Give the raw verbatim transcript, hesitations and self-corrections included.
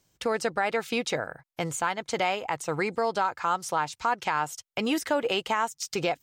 towards a brighter future and sign up today at Cerebral.com slash podcast and use code ACAST to get